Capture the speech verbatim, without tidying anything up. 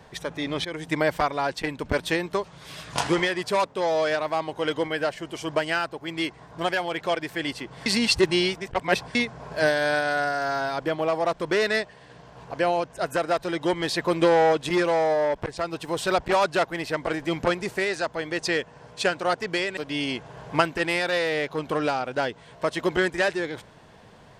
Stati, non siamo riusciti mai a farla al cento per cento. duemiladiciotto eravamo con le gomme da asciutto sul bagnato, quindi non abbiamo ricordi felici. Esiste di, di eh, abbiamo lavorato bene, abbiamo azzardato le gomme il secondo giro pensando ci fosse la pioggia, quindi siamo partiti un po' in difesa, poi invece ci siamo trovati bene di mantenere e controllare. Dai, faccio i complimenti agli altri perché